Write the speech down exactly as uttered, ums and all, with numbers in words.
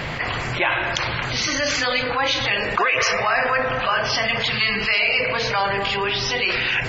Yeah. This is a silly question. Great. Why would God send him to Nineveh? It was not a Jewish city.